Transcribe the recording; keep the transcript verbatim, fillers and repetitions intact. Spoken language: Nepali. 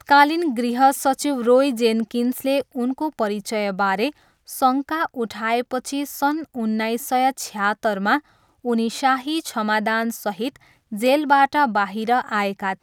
तत्कालीन गृह सचिव रोय जेन्किन्सले उनको परिचयबारे शङ्का उठाएपछि सन् उन्नाइस सय छ्यात्तरमा उनी शाही क्षमादानसहित जेलबाट बाहिर आएका